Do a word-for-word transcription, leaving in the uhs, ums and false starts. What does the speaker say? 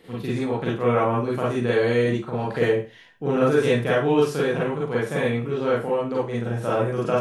muchísimo que el programa es muy fácil de ver y como que uno se siente a gusto y es algo que puedes tener incluso de fondo mientras estás haciendo otras